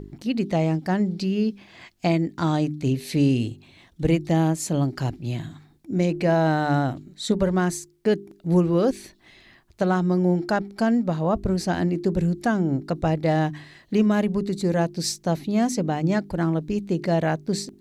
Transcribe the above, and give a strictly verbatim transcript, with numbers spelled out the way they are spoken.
ditayangkan di N I T V. Berita selengkapnya. Mega Supermarket Woolworths telah mengungkapkan bahwa perusahaan itu berhutang kepada lima ribu tujuh ratus stafnya sebanyak kurang lebih tiga ratus